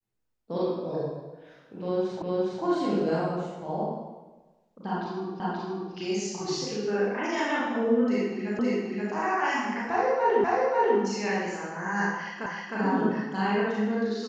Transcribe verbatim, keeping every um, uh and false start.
넌 어. 넌 스 넌 스쿼시를 왜 하고 싶어? 나도 나도 이게 스쿼시를 하려면 공도 있고 벼도 있고 이걸 따라가야 하니까 빨리빨리 빨리빨리 움직여야 되잖아. 그러니까 그러니까 나는 나이가 들면 들수록